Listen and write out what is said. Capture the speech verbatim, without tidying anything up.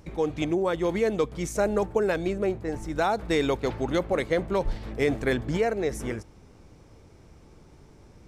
Continúa lloviendo, quizá no con la misma intensidad de lo que ocurrió, por ejemplo, entre el viernes y el